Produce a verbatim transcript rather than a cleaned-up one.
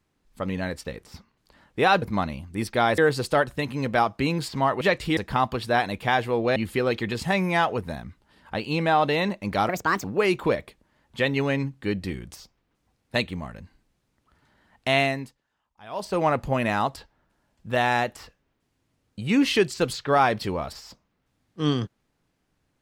from the United States. The odds with money. These guys here is to start thinking about being smart. Project here to accomplish that in a casual way. You feel like you're just hanging out with them. I emailed in and got a response way quick. Genuine, good dudes. Thank you, Martin. And I also want to point out that you should subscribe to us. Mm.